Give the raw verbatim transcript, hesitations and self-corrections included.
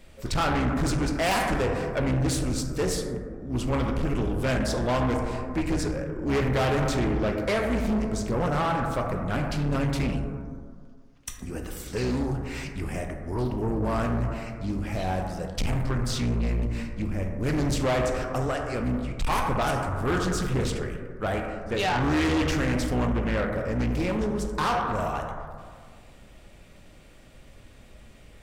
The timing, because it was after that. I mean, this was this was one of the pivotal events, along with, because we haven't got into like everything that was going on in fucking nineteen nineteen. You had the flu, you had World War One, you had the Temperance Union, you had women's rights. I mean, you talk about a convergence of history, right? That yeah. really transformed America, and then gambling was outlawed.